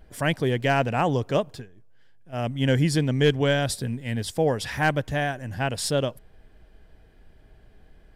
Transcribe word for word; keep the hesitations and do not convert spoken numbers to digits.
frankly, a guy that I look up to. Um, you know, he's in the Midwest, and, and as far as habitat and how to set up